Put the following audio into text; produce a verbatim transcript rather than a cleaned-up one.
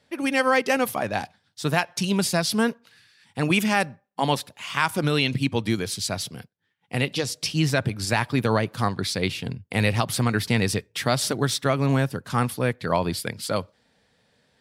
did we never identify that? So that team assessment, and we've had almost half a million people do this assessment, and it just tees up exactly the right conversation, and it helps them understand, is it trust that we're struggling with or conflict or all these things? So